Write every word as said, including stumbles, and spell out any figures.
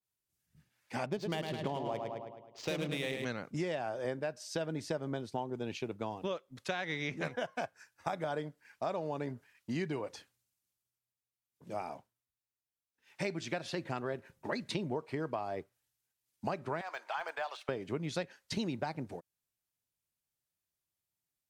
God, this, this match has gone like, like seventy-eight minutes. Yeah, and that's seventy-seven minutes longer than it should have gone. Look, tag again. I got him. I don't want him. You do it. Wow. Hey, but you got to say, Conrad, great teamwork here by Mike Graham and Diamond Dallas Page. Wouldn't you say? Teaming back and forth.